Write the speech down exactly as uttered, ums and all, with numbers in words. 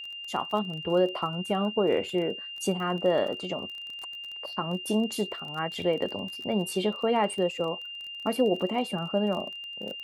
少放很多的糖浆或者是其他的这种糖精制糖啊之类的东西。那你其实喝下去的时候，而且我不太喜欢喝那种